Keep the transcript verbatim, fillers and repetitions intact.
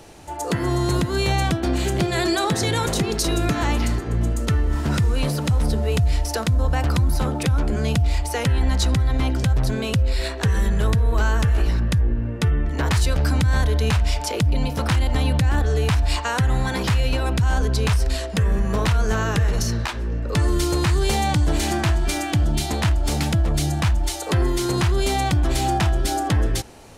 Ooh, yeah, and I know she don't treat you right. Who are you supposed to be? Stumble back home so drunkenly, saying that you wanna make love to me. I know why. Not your commodity, taking me for granted, now you gotta leave. I don't wanna hear your apologies, no more lies. Ooh, yeah. Ooh, yeah.